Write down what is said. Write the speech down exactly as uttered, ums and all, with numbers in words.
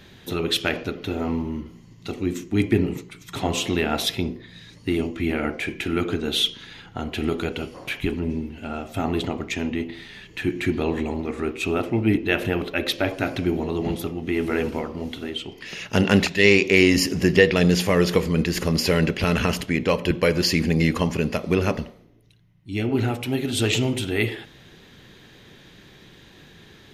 Sort of expect that um, that we've we've been constantly asking the O P R to, to look at this and to look at it, giving uh, families an opportunity to, to build along the route. So that will be definitely, I would expect that to be one of the ones that will be a very important one today. So, And, and today is the deadline as far as government is concerned. A plan has to be adopted by this evening. Are you confident that will happen? Yeah, we'll have to make a decision on today.